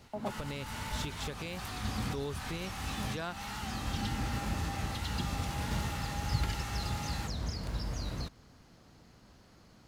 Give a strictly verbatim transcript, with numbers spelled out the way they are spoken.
अपने शिक्षकें, दोस्तें या